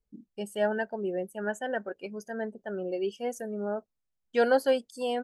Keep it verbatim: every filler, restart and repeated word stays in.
que sea una convivencia más sana, porque justamente también le dije eso, ni modo, yo no soy quien